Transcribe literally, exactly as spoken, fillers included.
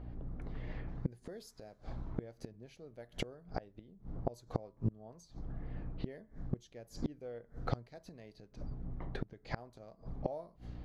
In the first step, we have the initial vector I V, also called nuance, here, which gets either concatenated to the counter or